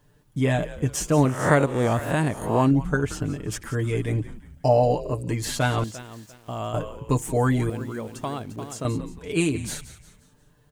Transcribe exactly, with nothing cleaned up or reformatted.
Yet it's still incredibly authentic. One person is creating all of these sounds uh, before you in real time with some aids.